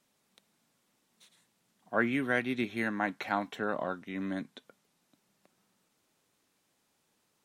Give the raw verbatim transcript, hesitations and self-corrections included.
Are you ready to hear my counter-argument?